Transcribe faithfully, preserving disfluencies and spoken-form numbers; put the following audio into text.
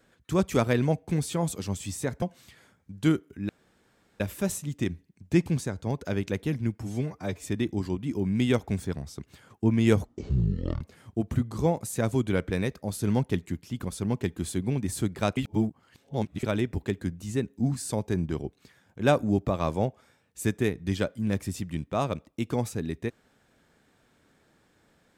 Toi, tu as réellement conscience, j'en suis certain, de la, la facilité déconcertante avec laquelle nous pouvons accéder aujourd'hui aux meilleures conférences, aux meilleurs aux plus grands cerveaux de la planète en seulement quelques clics, en seulement quelques secondes, et ce gratuit ou en aller pour quelques dizaines ou centaines d'euros. Là où auparavant, c'était déjà inaccessible d'une part, et quand ça l'était,